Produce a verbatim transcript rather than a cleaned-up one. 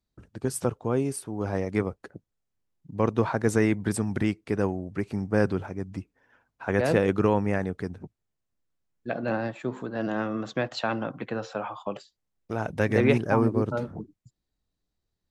ديكستر كويس وهيعجبك. برضو حاجة زي بريزون بريك كده وبريكنج باد والحاجات دي، حاجات فيها بجد؟ إجرام يعني وكده. لا ده هشوفه، ده انا ما سمعتش عنه قبل كده الصراحة خالص. لا ده ده جميل بيحكي عن قوي ايه برضو. طيب؟